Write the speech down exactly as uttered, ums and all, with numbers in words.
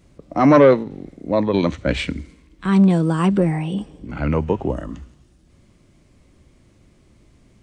I'm on a, want a little information. I'm no library. I'm no bookworm.